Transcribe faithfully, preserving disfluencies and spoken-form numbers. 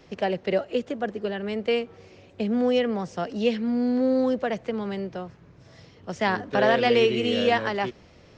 musicales, pero este particularmente es muy hermoso y es muy para este momento. O sea, para darle alegría, alegría, ¿no? a la